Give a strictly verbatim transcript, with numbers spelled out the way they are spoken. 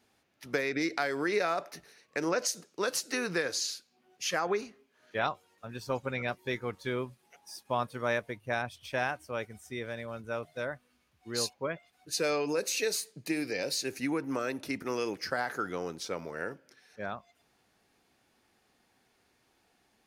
baby. I re-upped, and let's let's do this, shall we? Yeah, I'm just opening up Faco two, sponsored by Epic Cash Chat, so I can see if anyone's out there real quick. So let's just do this. If you wouldn't mind keeping a little tracker going somewhere. Yeah.